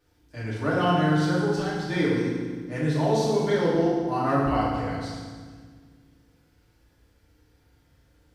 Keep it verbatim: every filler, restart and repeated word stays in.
and is read on air several times daily and is also available on our podcast.